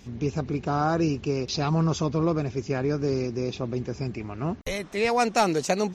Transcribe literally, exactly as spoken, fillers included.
empiece a aplicar y que seamos nosotros los beneficiarios de, de esos veinte céntimos, ¿no? Eh, estoy aguantando, echando un